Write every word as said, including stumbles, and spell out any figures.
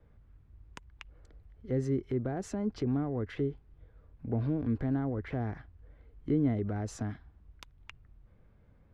Yɛdze ebaasa nkyɛmu awɔtwe bɔ ho mpɛn awɔtwe a yenya ebaasa.